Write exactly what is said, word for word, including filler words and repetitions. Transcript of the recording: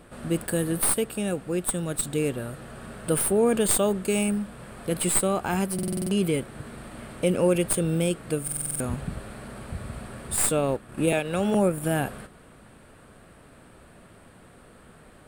because it's taking up way too much data. The Forward Assault game that you saw, I had to delete it in order to make the video. So, yeah, no more of that.